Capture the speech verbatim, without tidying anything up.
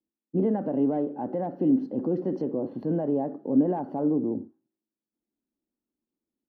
Miren Aperribai Atera Films ekoiztetxeko zuzendariak honela azaldu du.